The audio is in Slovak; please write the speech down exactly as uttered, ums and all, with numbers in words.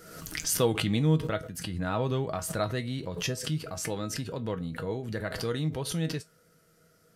Stovky minút praktických návodov a stratégií od českých a slovenských odborníkov, vďaka ktorým posuniete